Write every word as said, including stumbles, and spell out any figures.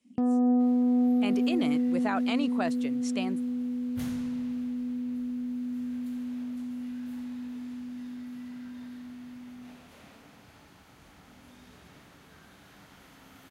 And in it, without any question, stands